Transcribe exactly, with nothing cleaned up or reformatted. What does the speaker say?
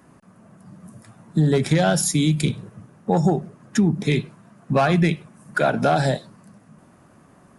ਲਿਖਿਆ ਸੀ ਕਿ ਉਹ ਝੂਠੇ ਵਾਇਦੇ ਕਰਦਾ ਹੈ